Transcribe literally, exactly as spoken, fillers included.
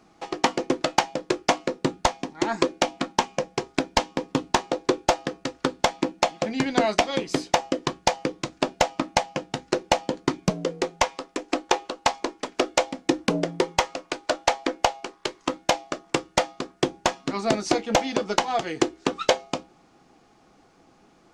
Ah. You can even now as the bass. Goes on the second beat of the clave.